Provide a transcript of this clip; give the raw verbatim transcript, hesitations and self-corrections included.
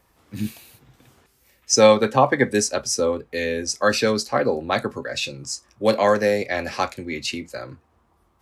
So the topic of this episode is our show's title, Microprogressions. What are they and how can we achieve them?